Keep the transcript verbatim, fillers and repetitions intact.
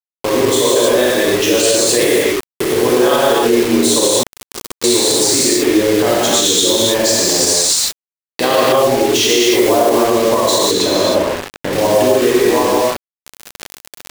He was so evidently just and safe. It would not have been he was so conceitedly unconscious of his own nastiness. Down home he would shake the white around the parts of the town, and while doing it wrong,